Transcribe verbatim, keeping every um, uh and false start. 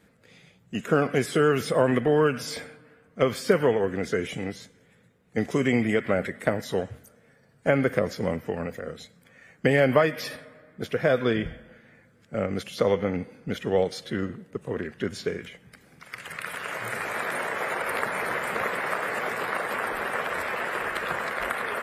He currently serves on the boards of several organizations, including the Atlantic Council and the Council on Foreign Affairs. May I invite Mister Hadley, uh, Mister Sullivan, Mister Waltz to the podium, to the stage.